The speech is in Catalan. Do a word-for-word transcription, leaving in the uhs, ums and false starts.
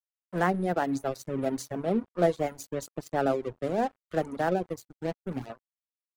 Un any abans del seu llançament, l'Agència Espacial Europea prendrà la decisió final.